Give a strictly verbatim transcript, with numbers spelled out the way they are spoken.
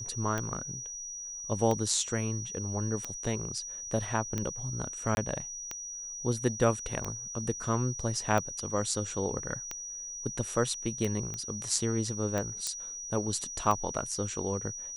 to my mind, of all the strange and wonderful things that happened upon that Friday, was the dovetailing of the commonplace habits of our social order, with the first beginnings of the series of events that was to topple that social order